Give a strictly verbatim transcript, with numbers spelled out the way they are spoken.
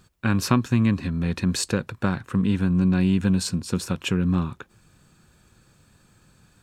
and something in him made him step back from even the naive innocence of such a remark.